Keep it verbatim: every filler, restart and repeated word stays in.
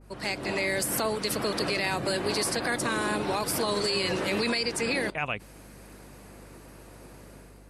Packed in there, so difficult to get out, but we just took our time, walked slowly, and, and we made it to here.